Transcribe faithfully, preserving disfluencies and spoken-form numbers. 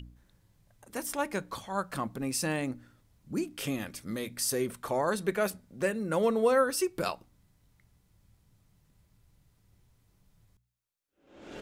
That's like a car company saying, we can't make safe cars because then no one will wear a seatbelt.